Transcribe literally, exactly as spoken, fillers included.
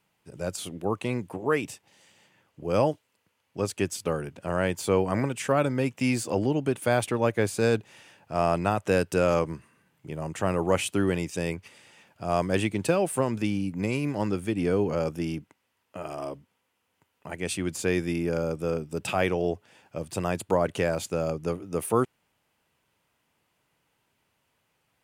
That's working great. Well, let's get started. All right, so I'm going to try to make these a little bit faster, like I said. Uh, not that, um, you know, I'm trying to rush through anything. Um, as you can tell from the name on the video, uh, the, uh, I guess you would say the uh, the the title of tonight's broadcast, uh, the the first.